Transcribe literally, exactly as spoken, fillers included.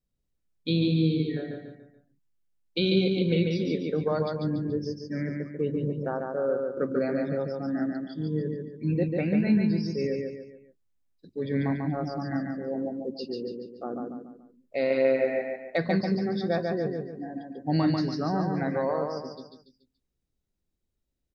E, e, e meio que eu gosto muito desse filme porque ele retrata problemas de relacionamento que independem de ser tipo, de um relacionamento homoafetivo, sabe? É, é como se não estivesse né, tipo, romantizando o negócio.